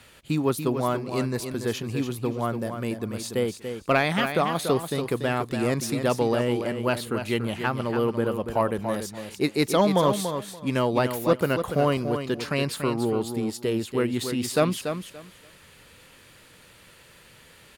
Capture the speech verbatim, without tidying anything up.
he was the one in this position. He was the one that made the mistake. But I have to also think about the N C double A and West Virginia having a little bit of a part in this. It, it's almost, you know, like flipping a coin with the transfer rules these days, where you see some